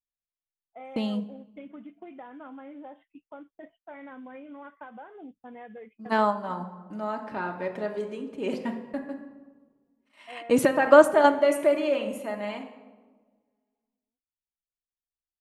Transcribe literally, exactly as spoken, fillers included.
é, o tempo de cuidar, não, mas acho que quando você se torna mãe não acaba nunca, né, a dor de cabeça. Não, não, não acaba, é pra vida inteira. É, E você tá gostando da experiência, né?